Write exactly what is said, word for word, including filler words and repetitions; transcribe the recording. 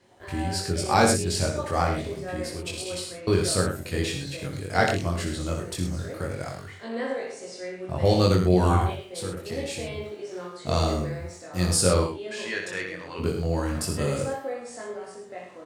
piece, 'cause Isaac just had the dry needling piece, which is just really a certification that you go get. Acupuncture is another two hundred credit hours. A whole 'nother board certification. Um, and so she had taken a little bit more into the